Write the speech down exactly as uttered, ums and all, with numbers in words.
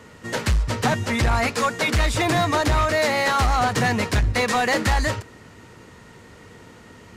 happy राय कोटी जश्न मनाउने आ, दिन कट्टे बड़े दिल